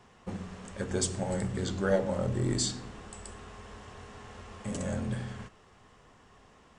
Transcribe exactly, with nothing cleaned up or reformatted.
at this point is grab one of these and